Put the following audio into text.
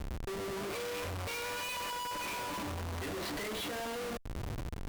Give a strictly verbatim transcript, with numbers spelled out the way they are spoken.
In the station.